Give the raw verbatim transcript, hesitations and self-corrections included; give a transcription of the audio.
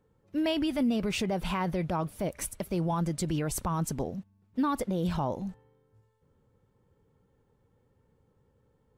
Maybe the neighbor should have had their dog fixed if they wanted to be responsible, not an a-hole.